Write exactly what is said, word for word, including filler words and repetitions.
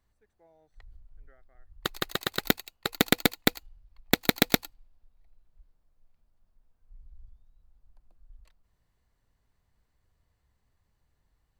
Six balls and dry fire.